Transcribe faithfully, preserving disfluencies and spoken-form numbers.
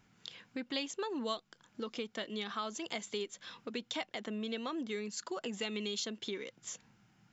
Replacement work located near housing estates will be kept at the minimum during school examination periods.